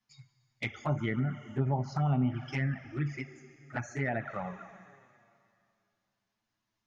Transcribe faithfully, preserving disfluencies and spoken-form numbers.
est troisième, devançant l'Américaine Griffith, placée à la corde.